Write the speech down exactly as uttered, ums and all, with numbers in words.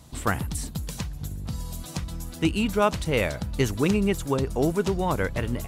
France. The E-Drop Terre is winging its way over the water at an